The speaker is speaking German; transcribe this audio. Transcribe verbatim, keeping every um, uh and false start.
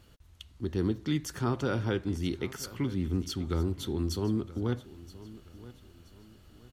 Mit der Mitgliedskarte erhalten Sie exklusiven Zugang zu unserem Web.